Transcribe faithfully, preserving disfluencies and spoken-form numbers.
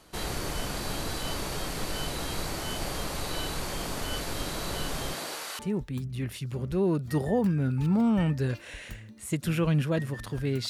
Au pays d'Iolfi Bourdeaux, Drôme Monde. C'est toujours une joie de vous retrouver